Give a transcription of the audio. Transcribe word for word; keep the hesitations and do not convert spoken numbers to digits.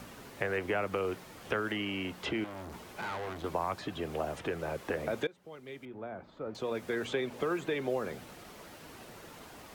and they've got about thirty-two hours of oxygen left in that thing. At this point, maybe less. So like they're saying Thursday morning.